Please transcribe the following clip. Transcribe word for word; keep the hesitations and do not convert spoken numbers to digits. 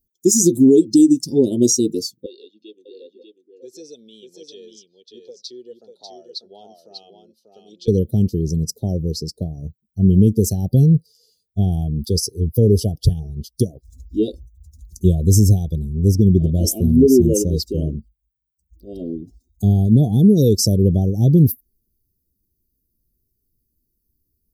This is a great daily... T- Hold on, I'm going to save this. Oh, yeah, you gave me, yeah, you gave me great. This is a meme, this which is, meme, which you is put two different cars, two different one, cars from, one from from each of their countries, and it's car versus car. I mean, make this happen. Um, just a Photoshop challenge. Go. Yeah. Yeah, this is happening. This is going to be the best I, thing since sliced bread. Um, uh, no, I'm really excited about it. I've been